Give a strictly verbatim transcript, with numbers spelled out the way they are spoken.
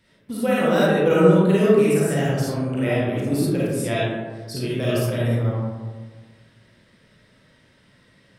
Pues bueno, dale, pero no creo que esa sea la razón real, es muy superficial subirte a los trenes, ¿no?